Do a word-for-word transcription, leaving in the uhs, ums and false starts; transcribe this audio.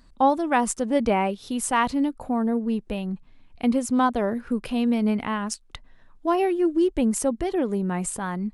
All the rest of the day he sat in a corner weeping, and his mother, who came in and asked, "Why are you weeping so bitterly, my son?"